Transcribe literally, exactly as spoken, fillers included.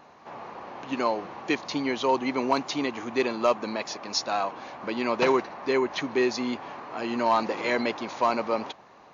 you know, fifteen years old, or even one teenager who didn't love the Mexican style. But, you know, they were, they were too busy, uh, you know, on the air making fun of them.